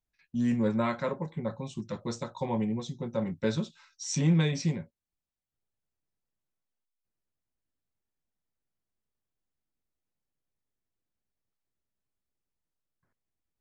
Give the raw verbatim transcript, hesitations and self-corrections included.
Y no es nada caro porque una consulta cuesta como mínimo cincuenta mil pesos sin medicina.